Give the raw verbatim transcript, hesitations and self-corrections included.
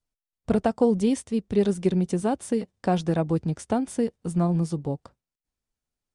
Протокол действий при разгерметизации каждый работник станции знал на зубок.